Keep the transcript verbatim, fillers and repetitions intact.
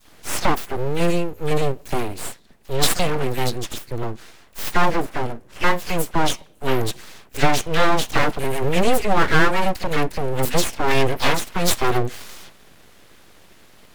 start from really, really place. You start with vision just to go further from every first word. There's no stopping. And many of you are already connecting with this way of all spring setting.